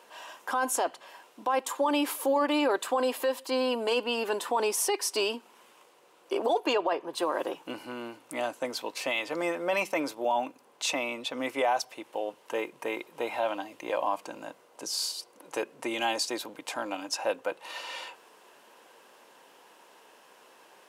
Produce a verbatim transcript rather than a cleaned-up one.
concept. By twenty forty or twenty fifty, maybe even twenty sixty, it won't be a white majority. Mm-hmm. Yeah, things will change. I mean, many things won't change. I mean, if you ask people, they, they, they have an idea often that this that the United States will be turned on its head. But